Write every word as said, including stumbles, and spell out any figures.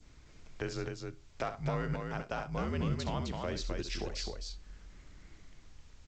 There's a, there's a that moment, at that moment in time, you face with a choice.